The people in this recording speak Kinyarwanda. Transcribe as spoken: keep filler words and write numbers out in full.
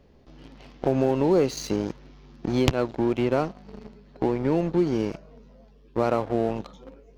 umuntu wese yinagurira ku nyumbu ye barahunga